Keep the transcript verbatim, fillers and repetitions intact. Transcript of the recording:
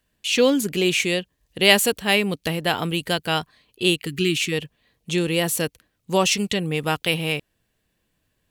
شؤلز glacier ریاستہائے متحدہ امریکا کا ایک گلیشیر جو ریاست واشنگٹن میں واقع ہے۔